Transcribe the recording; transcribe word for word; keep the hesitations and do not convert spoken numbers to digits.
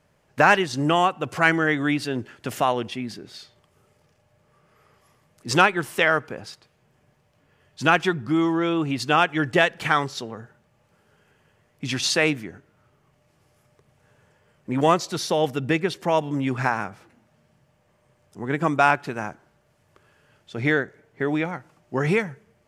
That is not the primary reason to follow Jesus. He's not your therapist. He's not your guru. He's not your debt counselor. He's your Savior. And He wants to solve the biggest problem you have. And we're going to come back to that. So here, here we are. We're here.